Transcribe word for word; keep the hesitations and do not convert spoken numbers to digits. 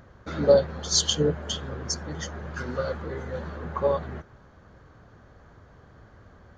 Like Stuart, inspiration, Liberia, Ghana.